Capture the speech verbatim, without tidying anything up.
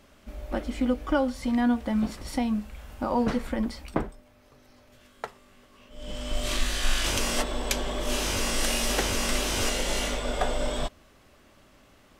But if you look closely, none of them is the same. They're all different.